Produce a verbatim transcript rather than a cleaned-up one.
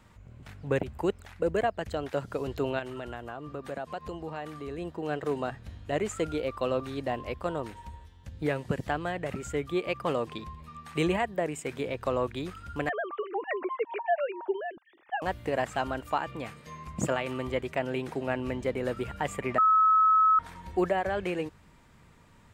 Berikut beberapa contoh keuntungan menanam beberapa tumbuhan di lingkungan rumah dari segi ekologi dan ekonomi. Yang pertama dari segi ekologi. Dilihat dari segi ekologi, menanam sangat terasa manfaatnya. Selain menjadikan lingkungan menjadi lebih asri dan udara di lingkungan